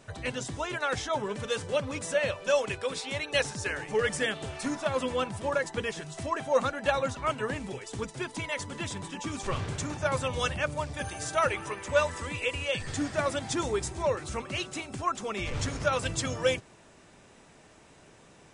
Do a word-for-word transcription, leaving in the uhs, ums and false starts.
and displayed in our showroom for this one-week sale. No negotiating necessary. For example, two thousand one Ford Expeditions, four thousand four hundred dollars under invoice with fifteen Expeditions to choose from. two thousand one F one fifty starting from twelve thousand three hundred eighty-eight dollars. two thousand two Explorers from eighteen thousand four hundred twenty-eight dollars. two thousand two Ranger